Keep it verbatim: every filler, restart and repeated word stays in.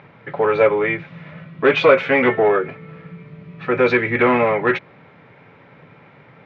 quarters, I believe. Richlite fingerboard. For those of you who don't know, Rich